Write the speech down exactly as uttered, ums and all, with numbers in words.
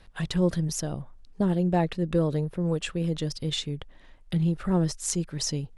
I told him so, nodding back to the building from which we had just issued, and he promised secrecy.